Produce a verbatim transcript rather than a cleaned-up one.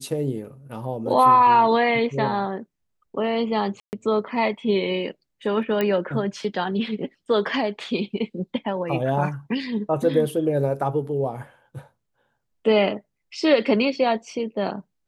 牵引，然后我们去哇，我也做。想，我也想去坐快艇。什么时候有空去找你坐快艇，你带我一块儿。好呀，到这边顺便来大瀑布玩儿。对，是肯定是要去的。